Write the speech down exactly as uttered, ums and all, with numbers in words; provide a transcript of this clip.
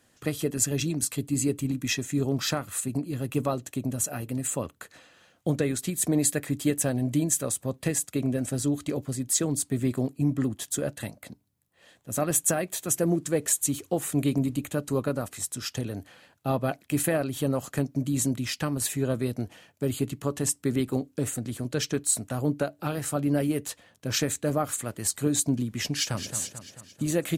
Sprecher des Regimes kritisiert die libysche Führung scharf wegen ihrer Gewalt gegen das eigene Volk. Und der Justizminister quittiert seinen Dienst aus Protest gegen den Versuch, die Oppositionsbewegung im Blut zu ertränken. Das alles zeigt, dass der Mut wächst, sich offen gegen die Diktatur Gaddafis zu stellen. Aber gefährlicher noch könnten diesem die Stammesführer werden, welche die Protestbewegung öffentlich unterstützen. Darunter Aref Ali Nayed, der Chef der Wafla, des größten libyschen Stammes. Dieser